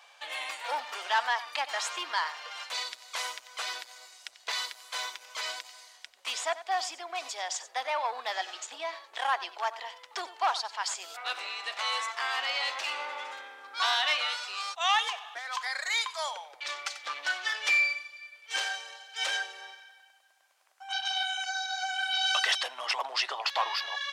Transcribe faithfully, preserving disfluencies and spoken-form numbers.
Un programa que t'estima. Dissabtes i diumenges, de deu a una del migdia, Ràdio quatre t'ho posa fàcil. La vida és ara i aquí, ara i aquí. Oye, pero qué rico! Aquesta no és la música dels toros, no?